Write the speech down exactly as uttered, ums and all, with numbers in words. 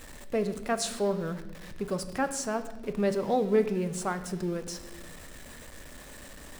painted cats for her, because Kat said it made her all wriggly inside to do it.